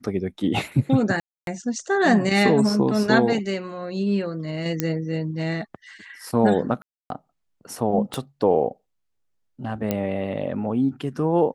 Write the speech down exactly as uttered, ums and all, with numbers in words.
時々。そうだね。そしたらね、そうほんとそうそう。鍋でもいいよね、全然ね。そう、な、なんか、そう、ちょっと、鍋もいいけど、